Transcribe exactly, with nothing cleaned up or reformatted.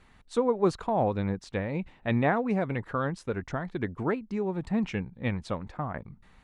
So it was called in its day, and now we have an occurrence that attracted a great deal of attention in its own time.